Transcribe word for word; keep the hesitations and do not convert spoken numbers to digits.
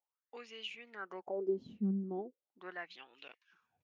Aux usines de conditionnement de la viande.